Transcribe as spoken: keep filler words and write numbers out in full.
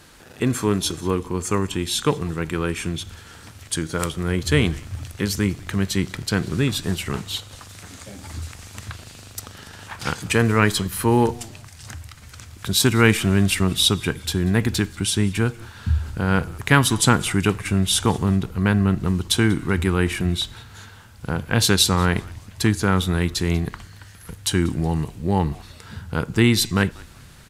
Influence of Local Authority Scotland Regulations two thousand eighteen. Is the committee content with these instruments? Uh, agenda item four, consideration of instruments subject to negative procedure. Uh, the Council Tax Reduction Scotland Amendment number two Regulations uh, S S I two thousand eighteen two eleven. Uh, these make